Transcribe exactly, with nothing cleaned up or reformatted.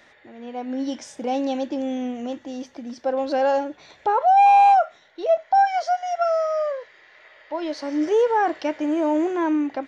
De manera muy extraña, mete, un, mete este disparo. Vamos a ver. ¡Pavo! ¡Y el pollo Saldívar! Pollo Saldívar, que ha tenido una